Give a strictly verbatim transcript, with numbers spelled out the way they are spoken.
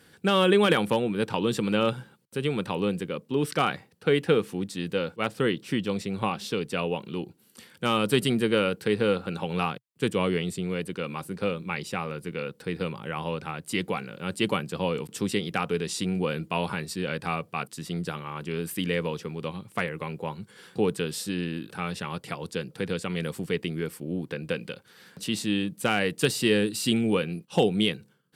那另外两封我们在讨论什么呢？最近我们讨论这个 Blue Sky 推特扶植的 Web 三 去中心化社交网络。那最近这个推特很红啦，最主要原因是因为这个马斯克买下了这个推特嘛，然后他接管了，然后接管之后有出现一大堆的新闻，包含是哎他把执行长啊，就是 C level 全部都 fire 光光，或者是他想要调整推特上面的付费订阅服务等等的。其实在这些新闻后面